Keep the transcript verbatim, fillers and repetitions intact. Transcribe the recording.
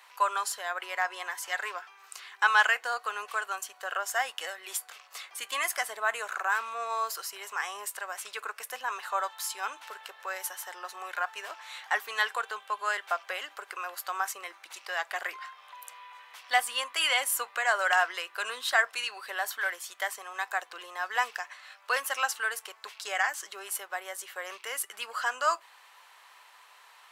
cono se abriera bien hacia arriba. Amarré todo con un cordoncito rosa y quedó listo. Si tienes que hacer varios ramos o si eres maestra o así, yo creo que esta es la mejor opción porque puedes hacerlos muy rápido. Al final corté un poco del papel porque me gustó más sin el piquito de acá arriba. La siguiente idea es súper adorable. Con un Sharpie dibujé las florecitas en una cartulina blanca. Pueden ser las flores que tú quieras, yo hice varias diferentes, dibujando